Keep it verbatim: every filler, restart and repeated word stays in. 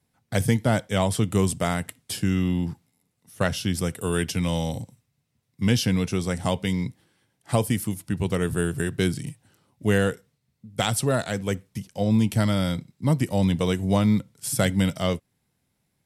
I think that it also goes back to Freshly's like original mission, which was like helping healthy food for people that are very, very busy, where that's where I like the only kind of, not the only, but like one segment of